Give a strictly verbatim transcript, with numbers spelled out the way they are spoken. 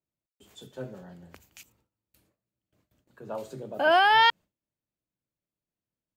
September I meant. Because I was thinking about this. Uh